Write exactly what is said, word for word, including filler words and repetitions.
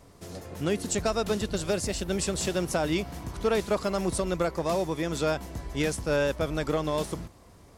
No i co ciekawe, będzie też wersja siedemdziesiąt siedem cali, której trochę nam u Sony brakowało, bo wiem, że jest pewne grono osób,